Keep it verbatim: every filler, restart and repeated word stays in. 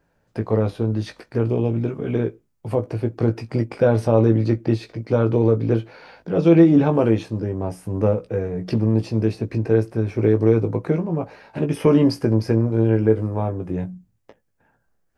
Dekorasyon değişiklikleri de olabilir. Böyle ufak tefek pratiklikler sağlayabilecek değişiklikler de olabilir. Biraz öyle ilham arayışındayım aslında. Ee, ki bunun için de işte Pinterest'te şuraya buraya da bakıyorum ama hani bir sorayım istedim senin önerilerin var mı diye.